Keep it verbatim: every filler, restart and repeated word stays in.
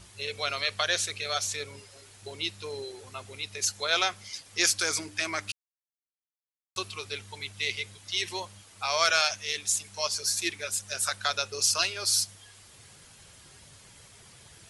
Eh, bueno, me parece que va a ser un, un bonito, una bonita escuela. Esto es un tema que nosotros del comité ejecutivo, ahora el simposio SIRGAS es a cada dos años.